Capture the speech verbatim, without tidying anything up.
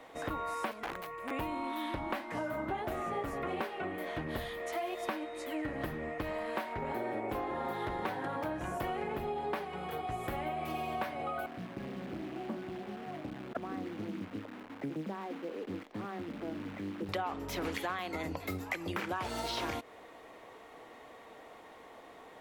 Decided that it was time for the dark to resign and a new light to shine.